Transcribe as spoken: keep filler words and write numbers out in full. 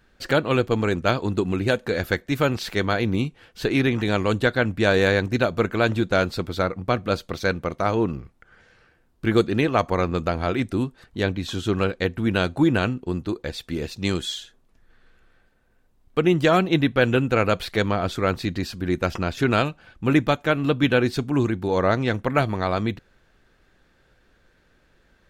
oleh pemerintah untuk melihat keefektifan skema ini seiring dengan lonjakan biaya yang tidak berkelanjutan sebesar empat belas persen per tahun. Berikut ini laporan tentang hal itu yang disusun oleh Edwina Guinan untuk S B S News. Peninjauan independen terhadap skema asuransi disabilitas nasional melibatkan lebih dari sepuluh ribu orang yang pernah mengalami